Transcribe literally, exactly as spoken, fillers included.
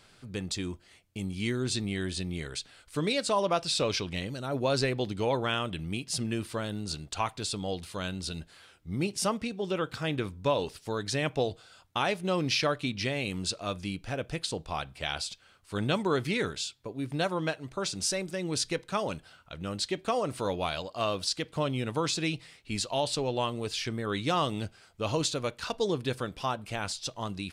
I've been to in years and years and years. For me, it's all about the social game, and I was able to go around and meet some new friends and talk to some old friends and meet some people that are kind of both. For example, I've known Sharky James of the Petapixel podcast for a number of years, but we've never met in person. Same thing with Skip Cohen. I've known Skip Cohen for a while of Skip Cohen University. He's also, along with Shamira Young, the host of a couple of different podcasts on the